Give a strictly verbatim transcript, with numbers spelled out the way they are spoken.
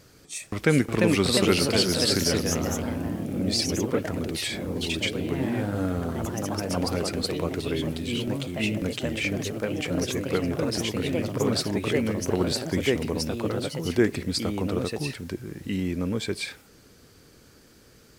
Противник продовжує зосереджувати свої зусилля на місці Маріуполь, там ідуть вуличні бої, намагаються наступати в районі на Київщині, чинити певні тактичні дії. Збройні сили України проводять стратегічну оборонну операцію. В деяких містах контратакують і наносять